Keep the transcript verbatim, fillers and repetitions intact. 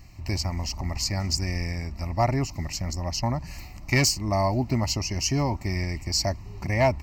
amb els comerciants de, del barri, els comerciants de la zona, que és l'última associació que, que s'ha creat